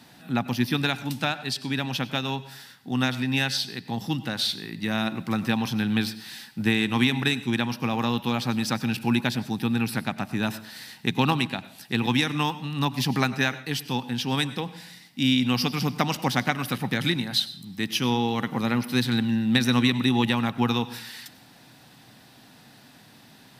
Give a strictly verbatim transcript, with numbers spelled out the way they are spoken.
La posición de la Junta es que hubiéramos sacado unas líneas conjuntas. Ya lo planteamos en el mes de noviembre, en que hubiéramos colaborado todas las administraciones públicas en función de nuestra capacidad económica. El Gobierno no quiso plantear esto en su momento y nosotros optamos por sacar nuestras propias líneas. De hecho, recordarán ustedes, en el mes de noviembre hubo ya un acuerdo